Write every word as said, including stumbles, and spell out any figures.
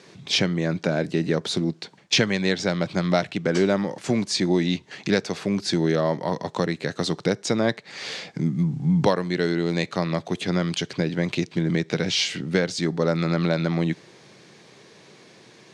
semmilyen tárgy, egy abszolút semmilyen érzelmet nem vár ki belőlem, a funkciói, illetve a funkciója, a, a karikák azok tetszenek. Baromira örülnék annak, hogyha nem csak negyvenkét milliméteres verzióban lenne, nem lenne mondjuk